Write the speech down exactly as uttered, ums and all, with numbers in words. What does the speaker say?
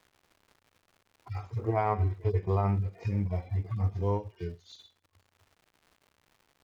At the ground is big land of timber and planted orchards.